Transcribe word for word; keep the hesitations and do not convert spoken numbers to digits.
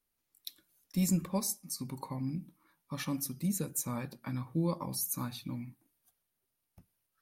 Diesen Posten zu bekommen, war schon zu dieser Zeit eine hohe Auszeichnung.